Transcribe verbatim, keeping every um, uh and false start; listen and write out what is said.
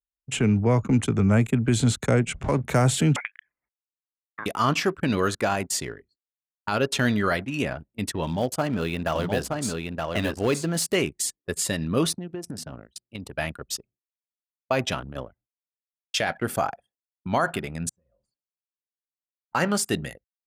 And welcome to the Naked Business Coach podcasting. The Entrepreneur's Guide series. How to turn your idea into a multi-million dollar business, multi-million dollar and business. Avoid the mistakes that send most new business owners into bankruptcy. By John Miller. Chapter five. Marketing and Sales. I must admit,